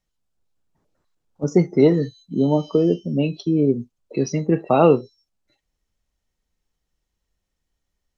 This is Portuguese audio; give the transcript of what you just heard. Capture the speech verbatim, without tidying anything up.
Com certeza. E uma coisa também que, que eu sempre falo,